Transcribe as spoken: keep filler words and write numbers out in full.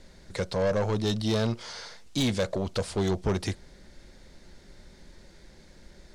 őket arra, hogy egy ilyen évek óta folyó politikai